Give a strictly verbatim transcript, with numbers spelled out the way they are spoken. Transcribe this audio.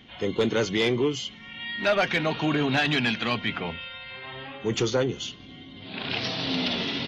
¿Te encuentras bien, Gus? Nada que no cure un año en el trópico. Muchos daños.